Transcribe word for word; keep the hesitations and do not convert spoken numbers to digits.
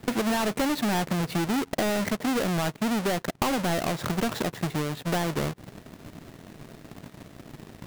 Ik wil nader kennis maken met jullie. Uh, Gertrude en Mark, jullie werken allebei als gedragsadviseurs bij de